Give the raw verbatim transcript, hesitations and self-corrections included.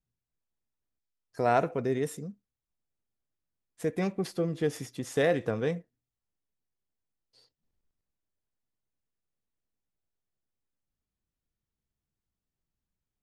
Claro, poderia sim. Você tem o costume de assistir série também?